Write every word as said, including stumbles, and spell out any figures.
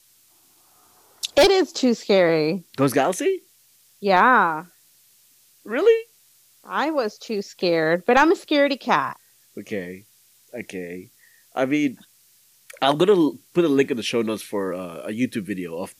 It is too scary. Ghost Galaxy? Yeah. Really? I was too scared, but I'm a scaredy cat. Okay. Okay. I mean, I'm going to put a link in the show notes for uh, a YouTube video of